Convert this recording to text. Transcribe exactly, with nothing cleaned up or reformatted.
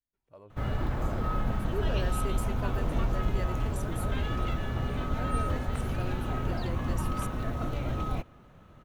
Pardon. Oui, voilà, c'est c'est quand même familier avec la sauce. Ouais, ouais, ouais, c'est quand même familier avec la sauce.